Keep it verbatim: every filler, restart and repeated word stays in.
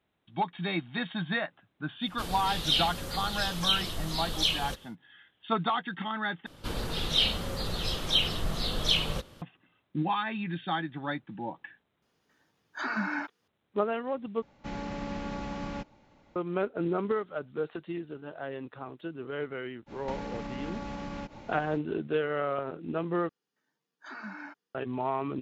His book today, This Is It, The Secret Lives of Doctor Conrad Murray and Michael Jackson. So, Doctor Conrad, why you decided to write the book? Well, I wrote the book a number of adversities that I encountered, a very, very raw ordeal. And there are a number of my mom and